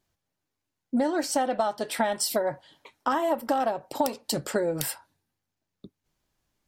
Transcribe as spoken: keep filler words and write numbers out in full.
Miller said about the transfer, "I have got a point to prove."